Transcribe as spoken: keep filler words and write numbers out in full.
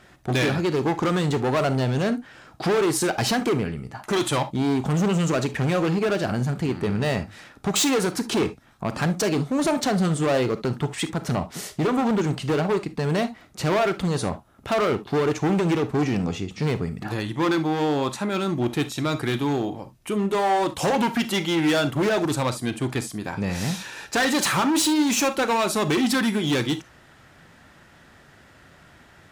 복귀를 네. 하게 되고 그러면 이제 뭐가 남냐면은 구월에 있을 아시안 게임이 열립니다. 그렇죠. 이 권순우 선수가 아직 병역을 해결하지 않은 상태이기 때문에 복식에서 특히 어, 단짝인 홍성찬 선수와의 어떤 독식 파트너 이런 부분도 좀 기대를 하고 있기 때문에 재활을 통해서 팔월, 구월에 좋은 경기를 보여주는 것이 중요해 보입니다. 네, 이번에 뭐 참여는 못했지만 그래도 좀 더 더 높이 뛰기 위한 도약으로 삼았으면 좋겠습니다. 네. 자, 이제 잠시 쉬었다가 와서 메이저리그 이야기